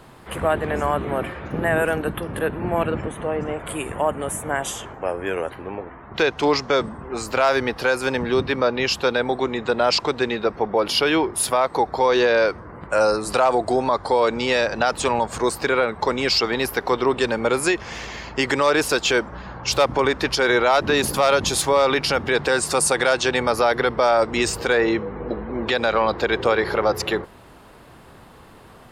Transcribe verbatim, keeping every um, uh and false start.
godine na odmor. Ne verujem da tu mora da postoji neki odnos naš. Pa, vjerovatno da mogu. Te tužbe zdravim i trezvenim ljudima ništa ne mogu ni da naškode ni da poboljšaju. Svako ko je zdravog uma, ko nije nacionalno frustriran, ko nije šovinista, ko druge ne mrzi, ignorisat će šta političari rade i stvarat će svoja lična prijateljstva sa građanima Zagreba, Istre i generalno teritoriji Hrvatske.